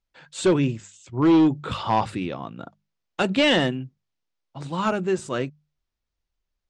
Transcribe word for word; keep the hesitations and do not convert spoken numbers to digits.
So he threw coffee on them. Again, a lot of this, like,